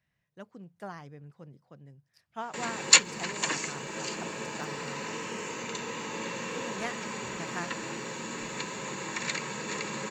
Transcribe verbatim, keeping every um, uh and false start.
แล้วคุณกลายไปเป็นคนอีกคนหนึ่งเพราะว่าคุณใช้เวลาทำกิจกรรมอย่างเงี้ยนะคะ